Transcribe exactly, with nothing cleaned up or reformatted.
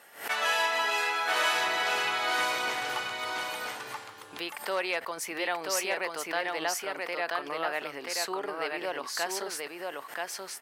Victoria considera un cierre total de la frontera con Nueva Gales del Sur debido a los casos debido a los casos